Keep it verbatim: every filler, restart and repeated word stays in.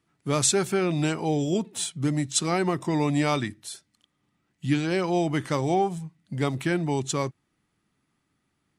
והספר נאורות במצרים הקולוניאלית. יראה אור בקרוב, גם כן בהוצאת